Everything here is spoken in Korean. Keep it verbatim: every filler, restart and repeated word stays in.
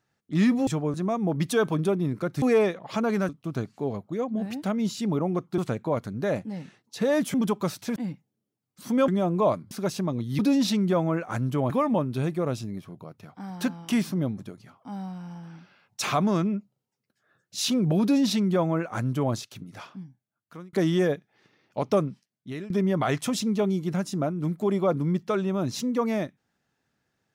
일부 줘보지만 뭐 밑져야 본전이니까 후에 환하긴 해도 될 것 같고요. 뭐 네. 비타민 C 뭐 이런 것들도 될 것 같은데 네. 제일 중요한 부족과 스트레스 네. 수면 중요한 건 스트레스가 심한 건 모든 신경을 안정화 그걸 먼저 해결하시는 게 좋을 것 같아요. 아. 특히 수면 부족이요. 아. 잠은 신, 모든 신경을 안정화시킵니다. 음. 그러니까 이게 어떤 예를 들면 말초 신경이긴 하지만 눈꼬리와 눈밑 떨림은 신경의